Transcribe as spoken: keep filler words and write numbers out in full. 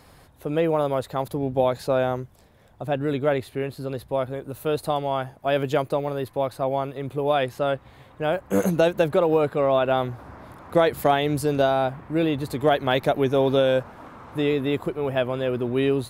For me, one of the most comfortable bikes. I, um, I've had really great experiences on this bike. I think the first time I, I ever jumped on one of these bikes, I won in Plouay. So, you know, they've, they've got to work all right. Um, great frames and uh, really just a great makeup with all the, the, the equipment we have on there with the wheels.